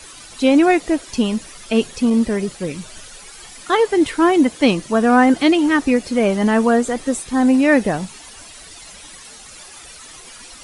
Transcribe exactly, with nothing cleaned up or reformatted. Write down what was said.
January fifteenth, eighteen thirty-three. I have been trying to think whether I am any happier today than I was at this time a year ago.